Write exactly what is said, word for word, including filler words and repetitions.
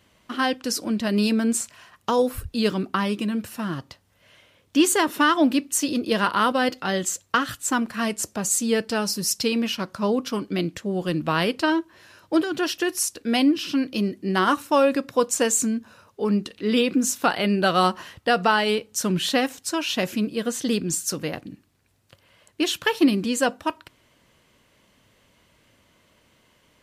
innerhalb des Unternehmens auf ihrem eigenen Pfad. Diese Erfahrung gibt sie in ihrer Arbeit als achtsamkeitsbasierter systemischer Coach und Mentorin weiter und unterstützt Menschen in Nachfolgeprozessen und Lebensveränderer dabei, zum Chef, zur Chefin ihres Lebens zu werden. Wir sprechen in dieser Podcast